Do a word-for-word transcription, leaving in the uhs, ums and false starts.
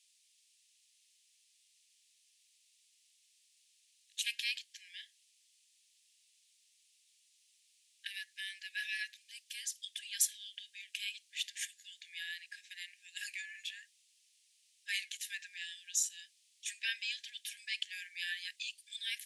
Çekiye gittin mi? Evet, ben de ve hayatımda ilk kez otun yasal olduğu bir ülkeye gitmiştim. Şok oldum yani kafelerini falan görünce. Hayır, gitmedim ya orası. Çünkü ben bir yıldır oturum bekliyorum yani. Ya ilk on ay